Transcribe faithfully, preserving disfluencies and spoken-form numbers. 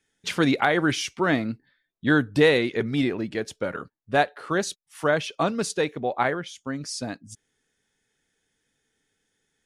For the Irish Spring, your day immediately gets better. That crisp, fresh, unmistakable Irish Spring scent.